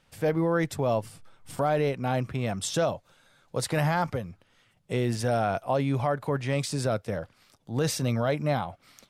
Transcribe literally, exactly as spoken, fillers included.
February twelfth, Friday at nine p.m. So what's going to happen is uh, all you hardcore Jankses out there listening right now,